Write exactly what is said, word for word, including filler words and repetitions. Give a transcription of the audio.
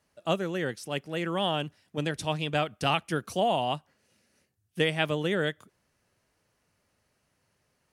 other lyrics. Like later on, when they're talking about Doctor Claw, they have a lyric